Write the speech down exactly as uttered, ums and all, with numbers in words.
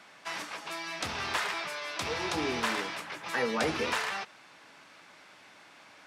Ooh, I like it.